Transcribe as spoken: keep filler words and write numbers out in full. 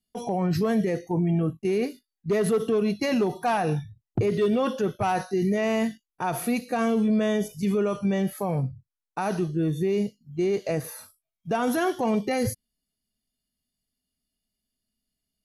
conjoint des communautés, des autorités locales et de notre partenaire African Women's Development Fund, A W D F. Dans un contexte